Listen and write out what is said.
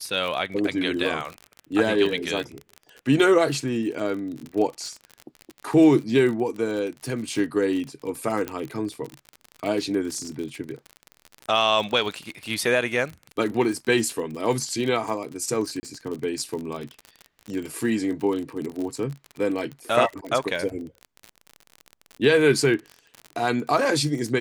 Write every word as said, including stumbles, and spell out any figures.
so I can, I can go really down. Well. Yeah, I think yeah, you'll be exactly. good. But you know, actually, um, what's called, you know, what the temperature grade of Fahrenheit comes from? I actually know this is a bit of trivia. Um, wait, wait, can you say that again? Like what it's based from? Like obviously, you know how like the Celsius is kind of based from like, you know, the freezing and boiling point of water. But then like Fahrenheit's oh, okay. got its own. Yeah, no. So, and I actually think this